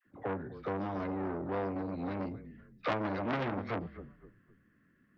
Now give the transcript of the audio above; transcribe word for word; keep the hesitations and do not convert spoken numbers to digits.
or going on like we were rolling in the money. So I'm like, I'm not even for